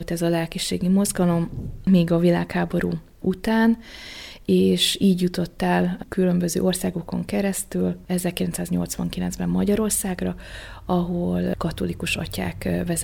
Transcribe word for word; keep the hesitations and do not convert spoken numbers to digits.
ez a lelkiségi mozgalom még a világháború után, és így jutott el különböző országokon keresztül ezerkilencszáznyolcvankilencben Magyarországra, ahol katolikus atyák vezették